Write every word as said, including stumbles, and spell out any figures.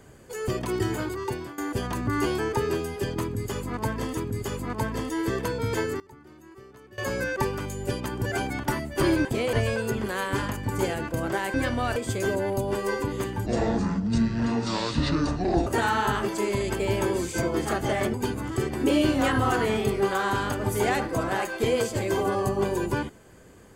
Chegou, chegou tarde que o show já tem. Minha morena, você agora que chegou.